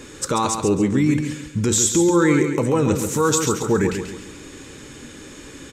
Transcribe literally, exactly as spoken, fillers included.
Gospel, we read the story of one of the first recorded